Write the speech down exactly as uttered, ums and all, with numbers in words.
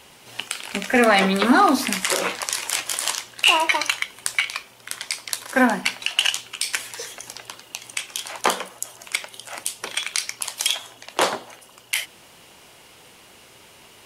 Открывай Мини Мауса. Открывай.